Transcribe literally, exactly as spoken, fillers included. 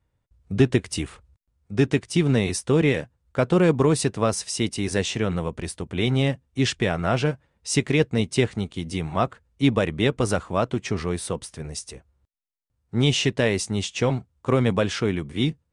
Детектив. Детективная история, которая бросит вас в сети изощренного преступления и шпионажа, секретной техники ДимМаг и борьбе по захвату чужой собственности. Не считаясь ни с чем, кроме большой любви,